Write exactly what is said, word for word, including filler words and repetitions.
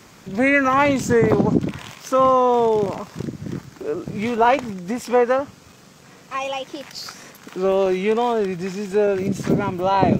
Very nice. So, you like this weather? I like it. So, you know, this is uh, Instagram Live.